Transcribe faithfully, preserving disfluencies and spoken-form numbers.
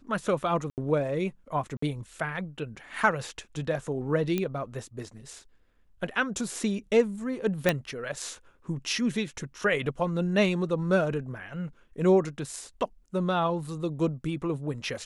myself out of the way after being fagged and harassed to death already about this business, and am to see every adventuress who chooses to trade upon the name of the murdered man in order to stop the mouths of the good people of Winchester